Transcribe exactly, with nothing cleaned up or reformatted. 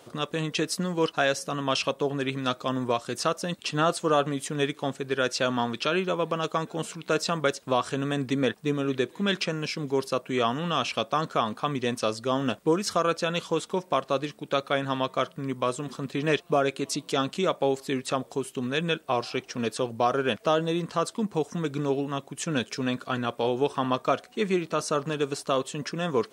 Նախնապահնջեցնում, որ Հայաստանում աշխատողների հիմնականում վախեցած են, չնայած որ Արմենությունների կոնֆեդերացիայում անվճար իրավաբանական կոնսուլտացիան, բայց վախենում են դիմել։ Դիմելու դեպքում էլ չեն նշում գործատուի անունը, աշխատանքը, անգամ իրենց ազգանունը։ Բորիս Խառատյանի խոսքով պարտադիր կൂട്ടակային համակարգն ունի բազում խնդիրներ, բարեկեցիկ կյանքի ապահովության խոստումներն էլ արժեք չունեցող բառեր են։ Տարիների ընթացքում փոխվում է գնողունակությունը, չունենք այն ապահովող համակարգ, եւ երիտասարդները վստահություն չունեն, որ